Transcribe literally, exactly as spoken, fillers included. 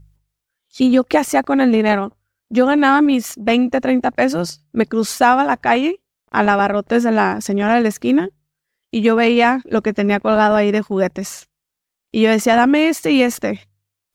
¿Y yo qué hacía con el dinero? Yo ganaba mis veinte, treinta pesos, me cruzaba la calle a la abarrotes de la señora de la esquina y yo veía lo que tenía colgado ahí de juguetes. Y yo decía, dame este y este.